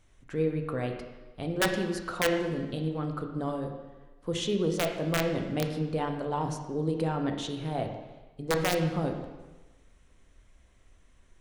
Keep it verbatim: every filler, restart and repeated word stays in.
Dreary great, and Letty was colder than anyone could know, for she was at the moment making down the last woolly garment she had, in the vain hope